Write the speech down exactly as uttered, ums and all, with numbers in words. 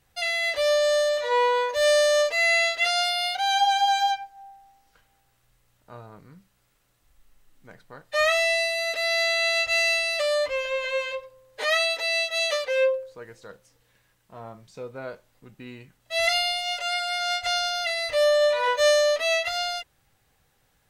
Um, next part. Just like it starts. Um, so that would be